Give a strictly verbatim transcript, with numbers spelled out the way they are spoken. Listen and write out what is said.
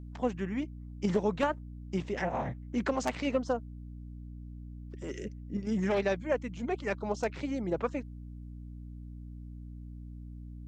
proche de lui, il le regarde, et il fait... Il commence à crier comme ça. Et, il, genre, il a vu la tête du mec, il a commencé à crier, mais il a pas fait...